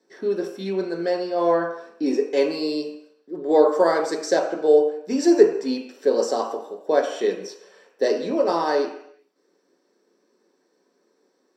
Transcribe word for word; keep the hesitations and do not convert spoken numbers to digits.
who the few and the many are? Is any war crimes acceptable? These are the deep philosophical questions that you and I